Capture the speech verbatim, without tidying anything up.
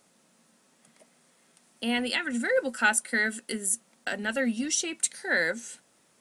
And the average variable cost curve is another U-shaped curve